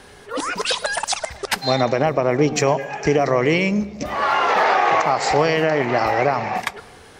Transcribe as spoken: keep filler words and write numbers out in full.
Bueno, penal para el bicho. Tira Rolín. Afuera y la gran.